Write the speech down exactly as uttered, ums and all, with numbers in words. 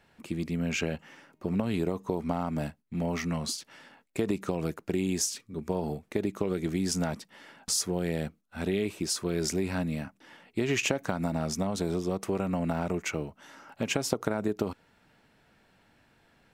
Keď vidíme, že po mnohých rokoch máme možnosť kedykoľvek prísť k Bohu, kedykoľvek vyznať svoje hriechy, svoje zlyhania. Ježiš čaká na nás naozaj s otvorenou náručou. A častokrát je to